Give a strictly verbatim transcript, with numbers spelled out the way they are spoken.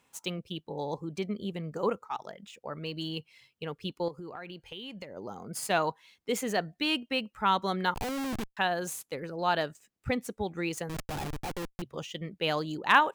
people who didn't even go to college, or maybe, you know, people who already paid their loans. So this is a big, big problem, not only because there's a lot of principled reasons why other people shouldn't bail you out,